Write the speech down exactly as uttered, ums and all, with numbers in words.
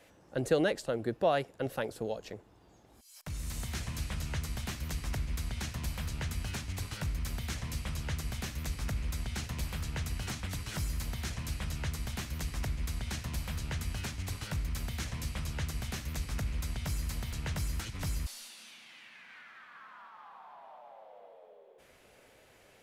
Until next time, goodbye and thanks for watching.